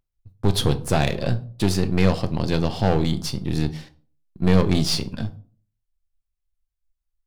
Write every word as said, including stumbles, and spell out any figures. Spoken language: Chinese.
不存在了，就是没有什么叫做后疫情，就是没有疫情了。